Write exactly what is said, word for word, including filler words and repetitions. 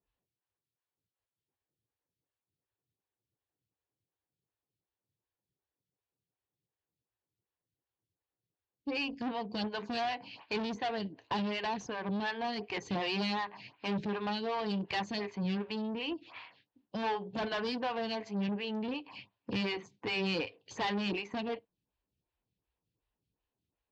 Sí, como cuando fue Elizabeth a ver a su hermana de que se había enfermado en casa del señor Bingley, o cuando había ido a ver al señor Bingley, este, sale Elizabeth